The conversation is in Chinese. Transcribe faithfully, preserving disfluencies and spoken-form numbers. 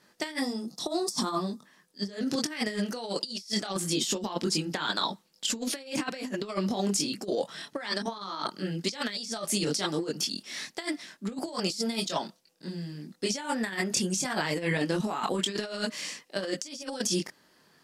但通常人不太能够意识到自己说话不经大脑，除非他被很多人抨击过，不然的话，嗯，比较难意识到自己有这样的问题。但如果你是那种嗯比较难停下来的人的话，我觉得呃这些问题